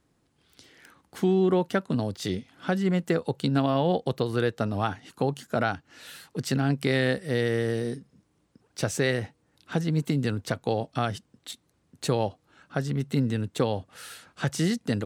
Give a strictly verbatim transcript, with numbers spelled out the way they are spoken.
空路客のうち初めて沖縄を訪れたのは飛行機からうちなんけ、えー、茶政初めてんでの茶香あ町初めてんでの町はちじゅってんろ